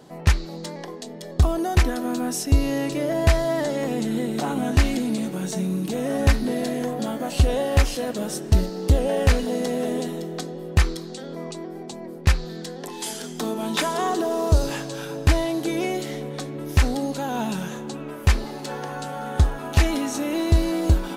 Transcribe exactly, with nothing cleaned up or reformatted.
Onondaba basiyeke bangalinge bazingene mabahlehle basidedele ngoba njalo nengivuka Kizzy